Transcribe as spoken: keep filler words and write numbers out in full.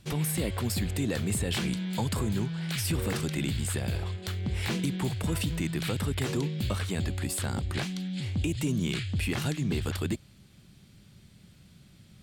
pensez à consulter la messagerie Entre nous sur votre téléviseur. Et pour profiter de votre cadeau, rien de plus simple. Éteignez puis rallumez votre décodeur.